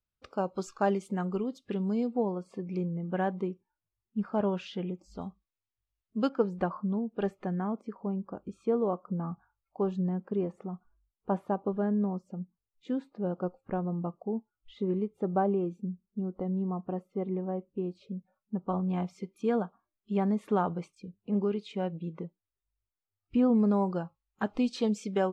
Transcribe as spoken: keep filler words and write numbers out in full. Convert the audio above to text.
опускались на грудь прямые волосы длинной бороды. Нехорошее лицо. Быков вздохнул, простонал тихонько и сел у окна в кожаное кресло, посапывая носом, чувствуя, как в правом боку шевелится болезнь, неутомимо просверливая печень, наполняя все тело пьяной слабостью и горечью обиды. «Пил много. А ты чем себя